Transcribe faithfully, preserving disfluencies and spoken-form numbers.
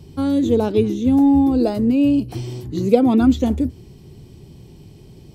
la région, l'année. Je dis à mon homme, j'étais un peu